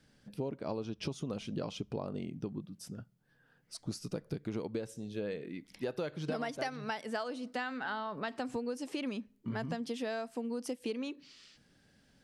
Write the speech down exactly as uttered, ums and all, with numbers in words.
network, ale že čo sú naše ďalšie plány do budúcna? Skús to takto akože objasniť, že ja to akože dávam no mať tam, tak, mať, založiť tam, uh, mať tam fungujúce firmy. Mm-hmm. Mať tam tiež uh, fungujúce firmy.